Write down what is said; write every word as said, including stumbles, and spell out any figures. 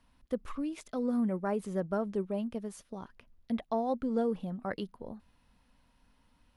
The priest alone arises above the rank of his flock, and all below him are equal.